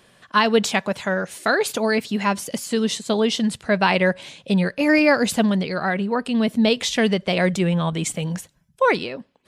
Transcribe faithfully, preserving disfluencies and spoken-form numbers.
I would check with her first, or if you have a solutions provider in your area or someone that you're already working with, make sure that they are doing all these things for you.